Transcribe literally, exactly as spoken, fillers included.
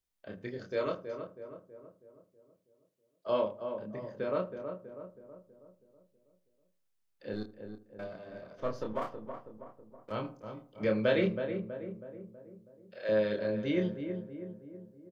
اديك اختيارات. اه اديك اختيارات. ال- آه، فرس البحر. تمام. جمبري. آه، القنديل.